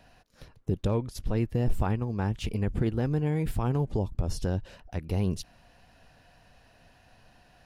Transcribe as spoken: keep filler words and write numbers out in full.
The Dogs played their final match in a preliminary final blockbuster against